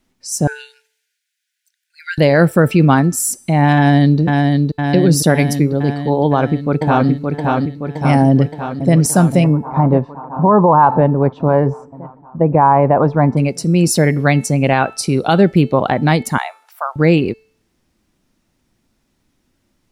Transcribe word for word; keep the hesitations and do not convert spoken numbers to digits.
So we were there for a few months, and and, and it was starting and, to be really cool. A lot of people would come, people would come, people would come, and come, then something kind of horrible happened, which was the guy that was renting it to me started renting it out to other people at nighttime for rave.